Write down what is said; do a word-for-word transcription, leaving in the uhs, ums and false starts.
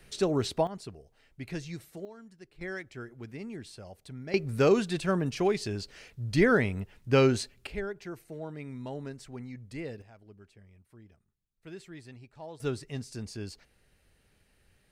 still responsible because you formed the character within yourself to make those determined choices during those character-forming moments when you did have libertarian freedom. For this reason, he calls those instances